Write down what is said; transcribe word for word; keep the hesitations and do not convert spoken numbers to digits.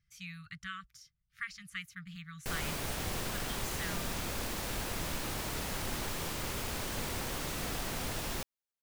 to adopt fresh insights from behavioral science, but also